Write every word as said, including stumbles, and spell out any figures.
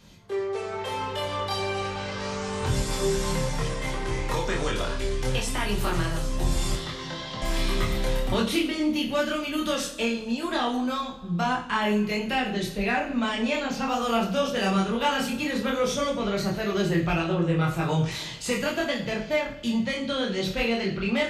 COPE Huelva. Estar informado. ocho y veinticuatro minutos, el Miura uno va a intentar despegar mañana sábado a las dos de la madrugada. Si quieres verlo solo podrás hacerlo desde el parador de Mazagón. Se trata del tercer intento de despegue del primer